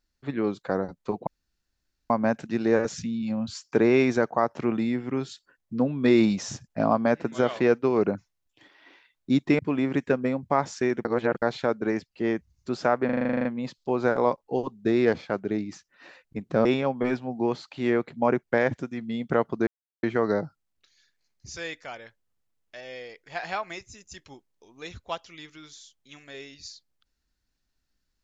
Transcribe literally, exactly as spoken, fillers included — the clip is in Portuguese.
Maravilhoso, cara. Tô com uma meta de ler assim uns três a quatro livros num mês. É uma meta Legal. desafiadora. E tempo livre também um parceiro que gosta de jogar xadrez, porque tu sabe, eh, minha esposa ela odeia xadrez. Então tem o mesmo gosto que eu, que mora perto de mim para poder jogar. Sei, cara. É, re- realmente, tipo, ler quatro livros em um mês